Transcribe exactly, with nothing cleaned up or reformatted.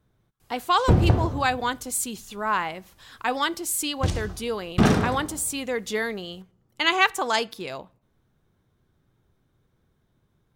I follow people who I want to see thrive. I want to see what they're doing. I want to see their journey. And I have to like you.